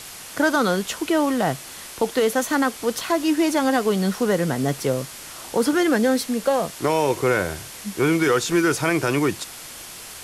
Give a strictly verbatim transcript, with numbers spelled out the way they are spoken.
그러던 어느 초겨울날 복도에서 산악부 차기 회장을 하고 있는 후배를 만났죠. 어, 선배님 안녕하십니까? 어, 그래. 요즘도 열심히들 산행 다니고 있지.